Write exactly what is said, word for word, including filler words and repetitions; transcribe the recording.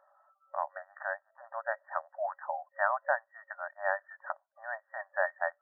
哦，每个人一定都在抢破头，想要占据这个 A I 市场，因为现在才